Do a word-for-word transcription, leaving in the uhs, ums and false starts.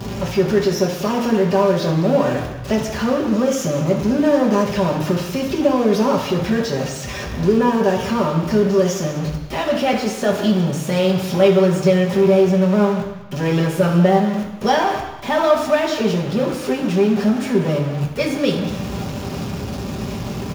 If your purchase of five hundred dollars or more, that's code LISTEN at Blue Nile dot com for fifty dollars off your purchase. Blue Nile dot com, code LISTEN. Ever catch yourself eating the same flavorless dinner three days in a row? Dreaming of something better? Well, HelloFresh is your guilt-free dream come true, baby. It's me.